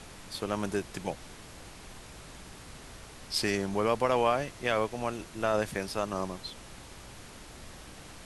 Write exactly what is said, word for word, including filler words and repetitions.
Solamente tipo, si vuelvo a Paraguay y hago como el- la defensa nada más.